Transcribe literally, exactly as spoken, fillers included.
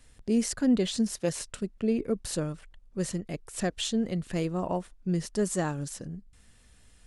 These conditions were strictly observed, with an exception in favor of Mister Sarrazin.